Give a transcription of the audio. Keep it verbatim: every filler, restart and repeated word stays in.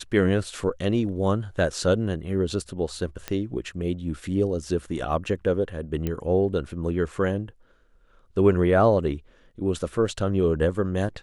experienced for any one that sudden and irresistible sympathy which made you feel as if the object of it had been your old and familiar friend, though in reality it was the first time you had ever met